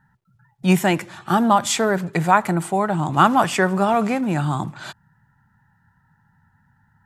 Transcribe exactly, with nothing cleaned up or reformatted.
You think, I'm not sure if, if I can afford a home. I'm not sure if God will give me a home.